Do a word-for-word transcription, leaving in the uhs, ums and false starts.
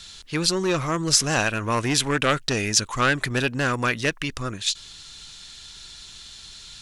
He was only a harmless lad, and while these were dark days, a crime committed now might yet be punished.